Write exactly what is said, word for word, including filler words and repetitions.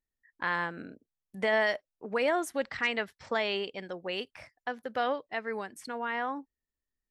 Um, the whales would kind of play in the wake of the boat every once in a while.